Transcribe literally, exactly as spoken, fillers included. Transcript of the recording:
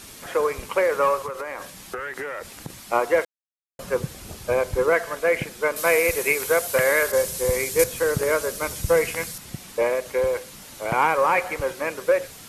so we can clear those with them. Very good. Uh, just that the, the recommendation's been made that he was up there, that uh, he did serve the other administration, that uh, I like him as an individual.